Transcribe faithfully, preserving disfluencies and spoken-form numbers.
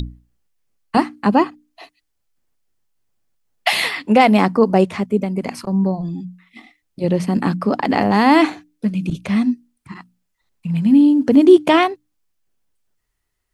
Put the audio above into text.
Hah? Apa? Enggak nih, aku baik hati dan tidak sombong. Jurusan aku adalah pendidikan. Kak. Ning, ning, ning, ning. Pendidikan.